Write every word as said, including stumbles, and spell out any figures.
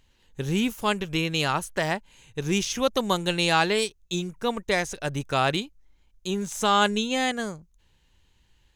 Refund देने आस्तै रिश्वत मंग्गने आह्‌ले इन्कम टैक्स अधिकारी इन्सान नेईं हैन।